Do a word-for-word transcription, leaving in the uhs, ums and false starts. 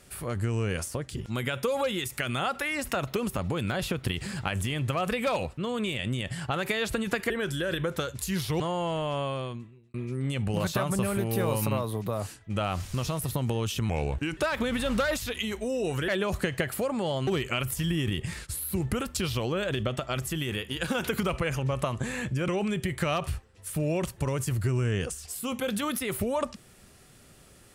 эф эл эс, окей. Мы готовы, есть канаты, и стартуем с тобой на счет три. Один, два, три, гоу. Ну, не, не. Она, конечно, не такая для, ребята, тяжелая, но... Не было Хотя шансов. Хотя бы не улетело у... сразу, да. Да, но шансов там было очень мало. Итак, мы идем дальше. И, о, время легкая, как формула. Ой, артиллерии. Супер тяжелая, ребята, артиллерия. И ты куда поехал, братан? Огромный пикап. Форд против ГЛС. Супер дьюти, Форд.